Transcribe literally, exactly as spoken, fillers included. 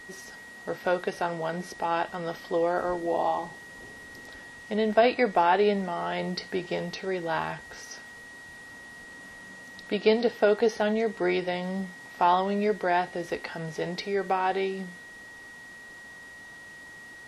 or focus on one spot on the floor or wall. And invite your body and mind to begin to relax. Begin to focus on your breathing, following your breath as it comes into your body